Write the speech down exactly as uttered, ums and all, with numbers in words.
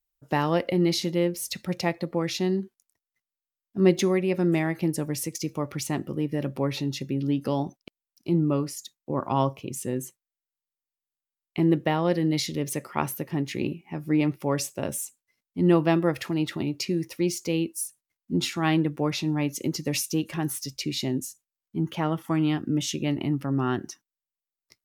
ballot initiatives to protect abortion. A majority of Americans, over sixty-four percent, believe that abortion should be legal in most or all cases. And the ballot initiatives across the country have reinforced this. In November of twenty twenty-two, three states enshrined abortion rights into their state constitutions in California, Michigan, and Vermont.